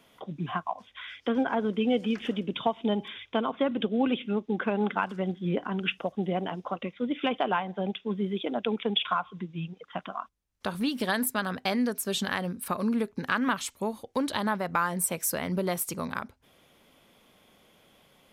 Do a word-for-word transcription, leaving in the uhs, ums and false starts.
Gruppen heraus. Das sind also Dinge, die für die Betroffenen dann auch sehr bedrohlich wirken können, gerade wenn sie angesprochen werden in einem Kontext, wo sie vielleicht allein sind, wo sie sich in der dunklen Straße bewegen et cetera. Doch wie grenzt man am Ende zwischen einem verunglückten Anmachspruch und einer verbalen sexuellen Belästigung ab?